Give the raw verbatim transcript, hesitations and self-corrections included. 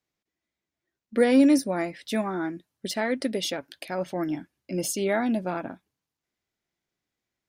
Bray and his wife, Joanne, retired to Bishop, California, in the Sierra Nevada.